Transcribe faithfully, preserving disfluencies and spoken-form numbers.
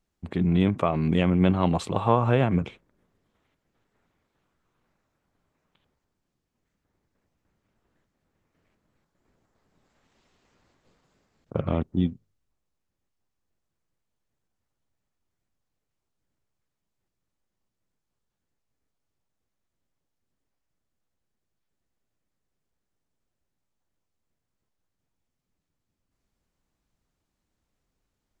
ممكن ينفع يعمل منها مصلحة هيعمل. أكيد.